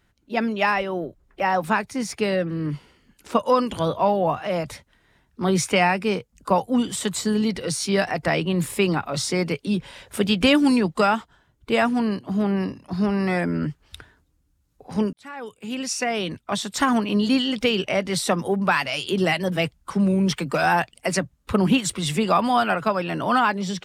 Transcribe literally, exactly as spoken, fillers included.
Jamen, jeg er jo, jeg er jo faktisk øh, forundret over, at Marie Stærke går ud så tidligt og siger, at der ikke er en finger at sætte i. Fordi det, hun jo gør, det er, hun, hun, hun, øh, hun tager jo hele sagen, og så tager hun en lille del af det, som åbenbart er et eller andet, hvad kommunen skal gøre. Altså på nogle helt specifikke områder, når der kommer en eller anden underretning, så